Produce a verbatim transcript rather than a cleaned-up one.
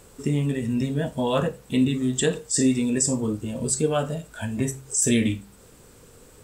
English Hindi में और individual series English में बोलती हैं। उसके बाद है खंडित श्रेणी।